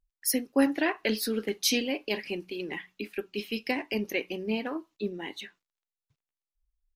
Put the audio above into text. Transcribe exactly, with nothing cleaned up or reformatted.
Se encuentra el sur de Chile y Argentina y fructifica entre enero y mayo.